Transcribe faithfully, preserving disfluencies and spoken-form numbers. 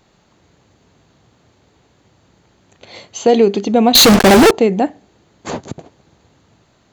салют у тебя машинка работает да